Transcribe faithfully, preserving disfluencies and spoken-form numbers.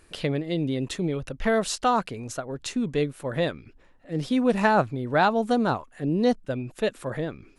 came an Indian to me with a pair of stockings that were too big for him, and he would have me ravel them out and knit them fit for him.